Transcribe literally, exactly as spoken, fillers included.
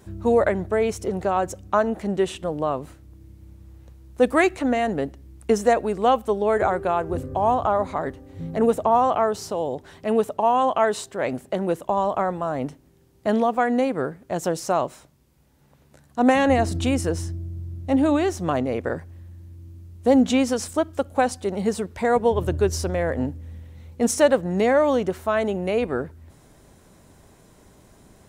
who are embraced in God's unconditional love. The great commandment is that we love the Lord our God with all our heart, and with all our soul, and with all our strength, and with all our mind, and love our neighbor as ourselves. A man asked Jesus, "And who is my neighbor?" Then Jesus flipped the question in his parable of the Good Samaritan. Instead of narrowly defining neighbor,